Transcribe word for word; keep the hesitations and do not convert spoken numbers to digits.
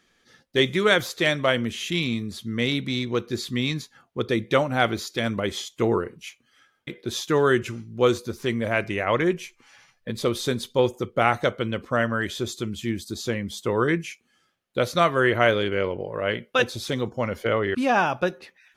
They do have standby machines. Maybe what this means, what they don't have is standby storage. The storage was the thing that had the outage. And so since both the backup and the primary systems use the same storage, that's not very highly available, right? But it's a single point of failure. Yeah, but